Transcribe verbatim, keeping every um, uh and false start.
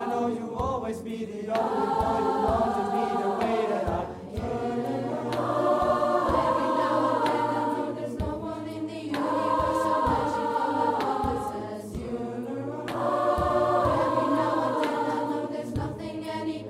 I know you'll always be the only one who wanted me the way that I can. Every now and then I know there's no one in the universe so magical and flawless as you. Every now and then I know there's nothing any